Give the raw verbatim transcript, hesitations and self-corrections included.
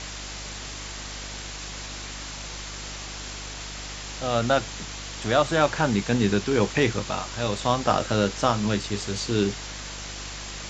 呃，那主要是要看你跟你的队友配合吧，还有双打它的站位其实是